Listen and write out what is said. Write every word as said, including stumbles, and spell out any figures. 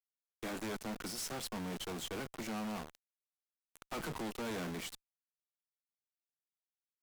Yerde yatan kızı sarsmamaya çalışarak kucağına aldı. Arka koltuğa yerleşti.